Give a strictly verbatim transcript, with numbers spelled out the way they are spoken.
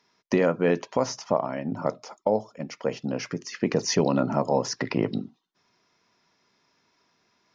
Der Weltpostverein hat auch entsprechende Spezifikationen herausgegeben.